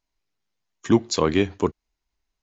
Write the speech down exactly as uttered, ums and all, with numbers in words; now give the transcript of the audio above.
Flugzeuge wurden